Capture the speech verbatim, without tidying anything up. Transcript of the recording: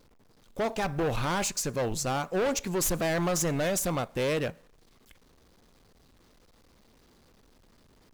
qual que é a borracha que você vai usar, onde que você vai armazenar essa matéria.